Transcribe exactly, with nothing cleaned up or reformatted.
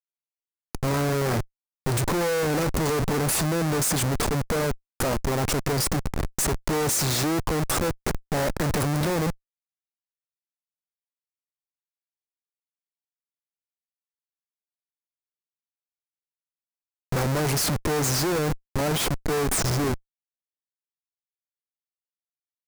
Euh, et du coup, euh, là, pour, pour la finale, si je ne me trompe pas, enfin, pour la Champions League, c'est P S G contre euh, Inter Milan, non? Bah, moi, je suis P S G, hein. Moi, je suis P S G.